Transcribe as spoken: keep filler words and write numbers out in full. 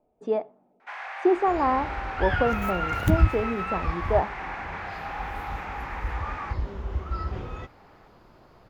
接接下来我会每天给你讲一个。